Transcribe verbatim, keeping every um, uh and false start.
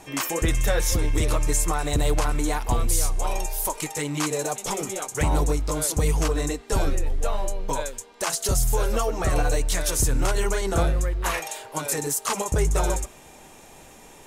before they test me. Wake up this morning, they want me at ounce. Fuck it, they needed a pound. Rain away, don't sway, holding it down. But that's just for no man, like they catch us, you know they ain't no. Until this come up, they don't.